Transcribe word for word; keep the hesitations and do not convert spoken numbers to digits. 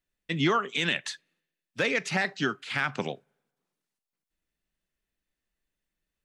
and you're in it. They attacked your capital.